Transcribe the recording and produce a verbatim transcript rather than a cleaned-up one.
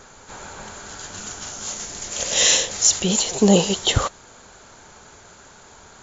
спирит на ютуб.